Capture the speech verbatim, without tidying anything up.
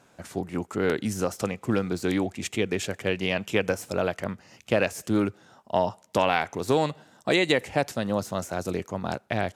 meg fogjuk izzasztani különböző jó kis kérdésekkel egy ilyen kérdezfeleleken keresztül a találkozón. A jegyek hetven-nyolcvan százaléka már el